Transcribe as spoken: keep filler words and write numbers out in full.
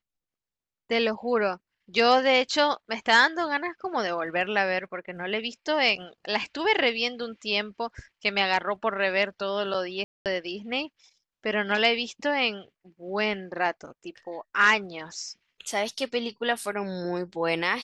Te lo juro. Yo, de hecho, me está dando ganas como de volverla a ver porque no la he visto en... La estuve reviendo un tiempo que me agarró por rever todo lo viejo de Disney, pero no la he visto en buen rato, tipo años. ¿Sabes qué películas fueron muy buenas?